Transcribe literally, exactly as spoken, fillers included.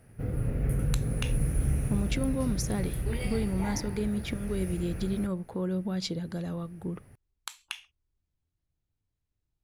Omucungwa omusale guli mu maaso g'emicungwa ebiri egirina obukoola obwa kiragala waggulu.